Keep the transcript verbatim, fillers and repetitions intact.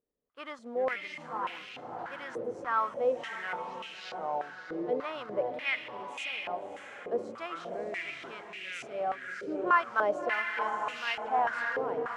It is more than triumph. It is the salvation of the a name that can't be assailed, a station that can't be assailed, to hide myself in for my past life.